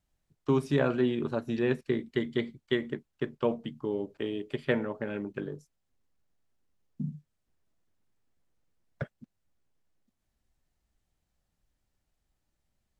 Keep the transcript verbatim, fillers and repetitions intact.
Tú sí has leído, o sea, si lees, ¿qué, qué, qué, qué, qué, qué tópico, qué, qué género generalmente lees?